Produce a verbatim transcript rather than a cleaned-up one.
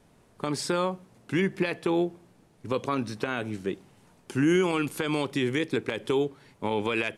Comme ça, plus le plateau, il va prendre du temps à arriver. Plus on le fait monter vite, le plateau, on va